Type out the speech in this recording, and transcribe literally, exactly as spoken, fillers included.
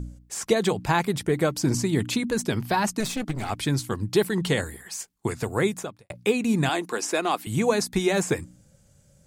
Schedule package pickups and see your cheapest and fastest shipping options from different carriers with rates up to eighty-nine percent off U S P S and